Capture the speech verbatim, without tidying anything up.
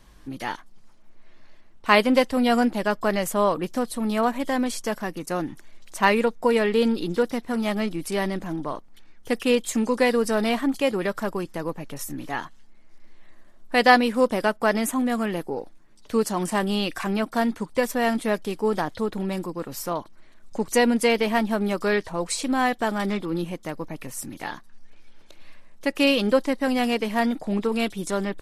입니다. 바이든 대통령은 백악관에서 리터 총리와 회담을 시작하기 전 자유롭고 열린 인도태평양을 유지하는 방법, 특히 중국의 도전에 함께 노력하고 있다고 밝혔습니다. 회담 이후 백악관은 성명을 내고 두 정상이 강력한 북대서양조약기구 나토 동맹국으로서 국제 문제에 대한 협력을 더욱 심화할 방안을 논의했다고 밝혔습니다. 특히 인도태평양에 대한 공동의 비전을